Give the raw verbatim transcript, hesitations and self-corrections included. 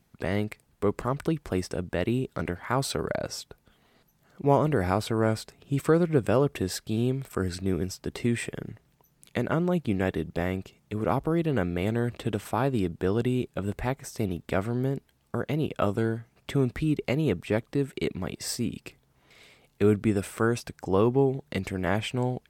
bank, but promptly placed Abedi under house arrest. While under house arrest, he further developed his scheme for his new institution. And unlike United Bank, it would operate in a manner to defy the ability of the Pakistani government or any other to impede any objective it might seek. It would be the first global, international,